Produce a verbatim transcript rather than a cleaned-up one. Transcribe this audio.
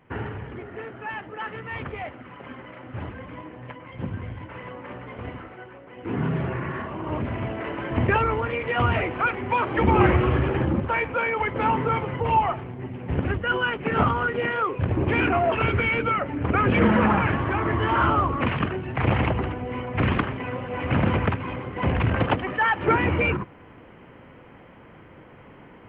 He's too fast, we're not gonna make it! Jonah, what are you doing? That's Muscovite! Same thing that we bounced on before! There's no way I can hold you! Can't hold him either! Now you run! Jonah, no! It's not breaking!